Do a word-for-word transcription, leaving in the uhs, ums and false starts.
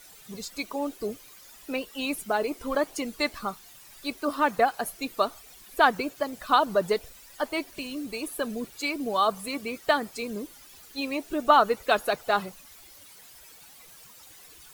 ਦ੍ਰਿਸ਼ਟੀਕੋਣ ਤੋਂ, ਮੈਂ ਇਸ ਬਾਰੇ ਥੋੜ੍ਹਾ ਚਿੰਤਤ ਹਾਂ ਕੀ ਤੁਹਾਡਾ ਅਸਤੀਫਾ ਸਾਡੇ ਤਨਖਾਹ ਬਜਟ ਅਤੇ ਟੀਮ ਦੇ ਸਮੁੱਚੇ ਮੁਆਵਜ਼ੇ ਦੇ ਢਾਂਚੇ ਨੂੰ ਕਿਵੇਂ ਪ੍ਰਭਾਵਿਤ ਕਰ ਸਕਦਾ ਹੈ।